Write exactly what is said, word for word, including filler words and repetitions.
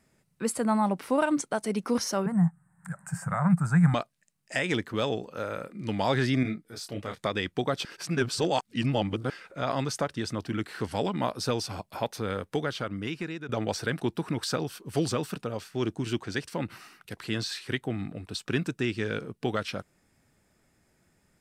Wist hij dan al op voorhand dat hij die koers zou winnen? Ja, het is raar om te zeggen, maar eigenlijk wel. Uh, normaal gezien stond daar Tadej Pogačar in uh, aan de start. Die is natuurlijk gevallen, maar zelfs had uh, Pogačar meegereden, dan was Remco toch nog zelf, vol zelfvertrouwen voor de koers ook gezegd van ik heb geen schrik om, om te sprinten tegen Pogačar.